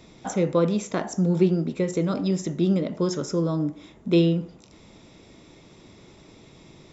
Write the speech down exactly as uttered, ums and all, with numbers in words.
so your body starts moving because they're not used to being in that pose for so long they